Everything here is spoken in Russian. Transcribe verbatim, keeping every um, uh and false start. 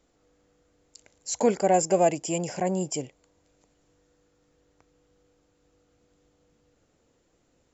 сколько раз говорить я не хранитель